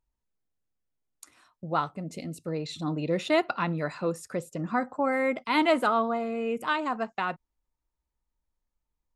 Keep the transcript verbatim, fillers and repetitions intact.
Welcome to Inspirational Leadership. I'm your host, Kristen Harcourt. And as always, I have a fabulous